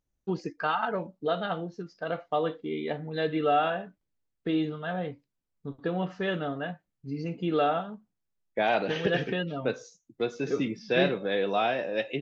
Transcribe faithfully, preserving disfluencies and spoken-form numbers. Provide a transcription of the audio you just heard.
Rússia, cara, lá na Rússia os caras falam que as mulheres de lá é peso, né, velho? Não tem uma feia, não, né? Dizem que lá não Cara, tem mulher feia, pra, não. pra ser Eu sincero, vi. velho, lá é, é